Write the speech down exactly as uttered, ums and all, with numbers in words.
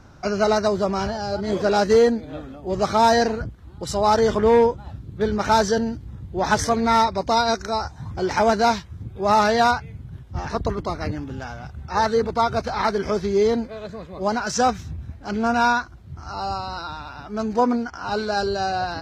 ثلاثة وثمانين وثلاثين وذخائر وصواريخ له بالمخازن، وحصلنا بطائق الحوثة، وهي حط البطاقة جنب بالله، هذه بطاقة أحد الحوثيين، ونأسف أننا من ضمن ال